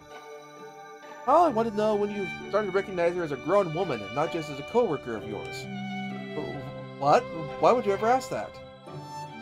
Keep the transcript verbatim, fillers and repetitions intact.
Oh, I want to know when you started to recognize her as a grown woman and not just as a co-worker of yours. What? Why would you ever ask that?